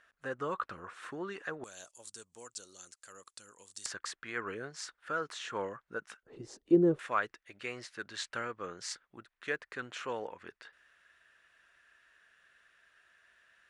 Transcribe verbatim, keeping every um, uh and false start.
The Doctor, fully aware of the borderland character of this experience, felt sure that his inner fight against the disturbance would get control of it.